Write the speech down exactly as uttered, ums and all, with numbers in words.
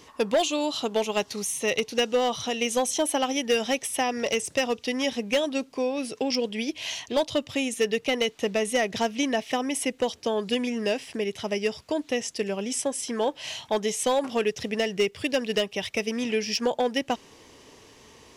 Bonjour, bonjour à tous. Et tout d'abord, les anciens salariés de Rexam espèrent obtenir gain de cause aujourd'hui. L'entreprise de canettes basée à Gravelines a fermé ses portes en deux mille neuf, mais les travailleurs contestent leur licenciement. En décembre, le tribunal des prud'hommes de Dunkerque avait mis le jugement en départ.